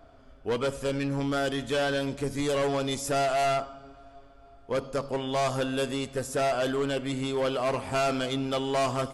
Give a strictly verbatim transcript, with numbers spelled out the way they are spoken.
وبث منهما رجالا كثيرا ونساء واتقوا الله الذي تساءلون به والأرحام إن الله